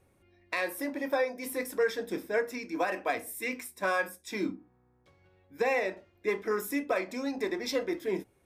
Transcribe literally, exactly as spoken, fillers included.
And simplifying this expression to thirty divided by six times two. Then they proceed by doing the division between